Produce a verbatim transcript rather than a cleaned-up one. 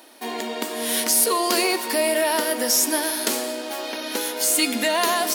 с улыбкой радостно всегда.